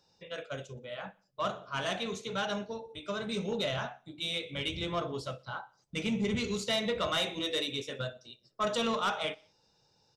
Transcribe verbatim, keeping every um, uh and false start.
Finger खर्च हो गया, और हालांकि उसके बाद हमको रिकवर भी हो गया क्योंकि मेडिक्लेम और वो सब था, लेकिन फिर भी उस टाइम पे कमाई पूरे तरीके से बंद थी। और चलो आप